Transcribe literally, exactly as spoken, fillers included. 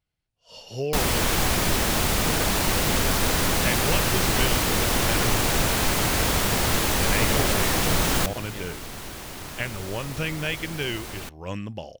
horrible. And what was built was better. It ain't what they want to do. And the one thing they can do is run the ball.